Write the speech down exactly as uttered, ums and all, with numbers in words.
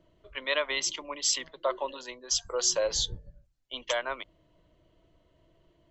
É a primeira vez que o município está conduzindo esse processo internamente.